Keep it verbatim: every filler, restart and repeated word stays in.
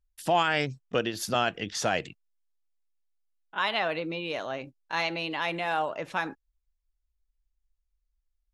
fine, but it's not exciting. I know it immediately. I mean, I know if I'm